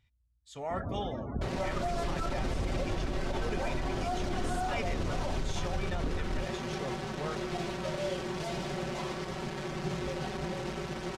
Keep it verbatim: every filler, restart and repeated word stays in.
So our goal here with this podcast is to get you motivated, to get you excited with showing up different as you show up at work.